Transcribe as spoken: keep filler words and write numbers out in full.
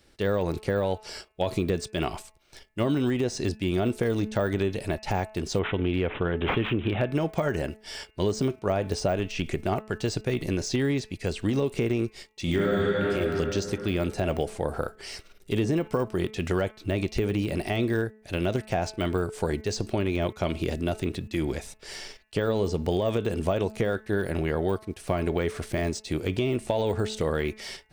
Daryl and Carol Walking Dead spinoff. Norman Reedus is being unfairly targeted and attacked in social media for a decision he had no part in. Melissa McBride decided she could not participate in the series because relocating to Europe became logistically untenable for her. It is inappropriate to direct negativity and anger at another cast member for a disappointing outcome he had nothing to do with. Carol is a beloved and vital character, and we are working to find a way for fans to again follow her story